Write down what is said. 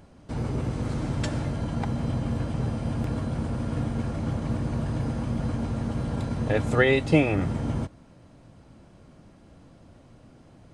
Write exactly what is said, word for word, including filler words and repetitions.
At three eighteen.